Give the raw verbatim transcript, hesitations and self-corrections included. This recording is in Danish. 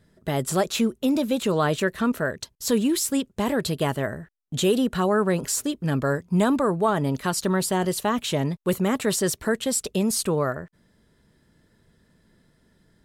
Beds let you individualize your comfort, so you sleep better together. J D Power ranks Sleep Number number one in customer satisfaction with mattresses purchased in-store.